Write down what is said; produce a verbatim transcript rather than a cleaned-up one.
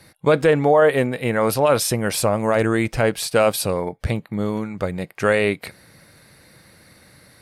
But then more in, you know, it was a lot of singer-songwritery type stuff. So Pink Moon by Nick Drake.